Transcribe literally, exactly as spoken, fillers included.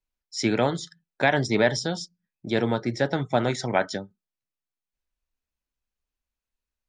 cigrons, carns diverses i aromatitzat amb fenoll salvatge.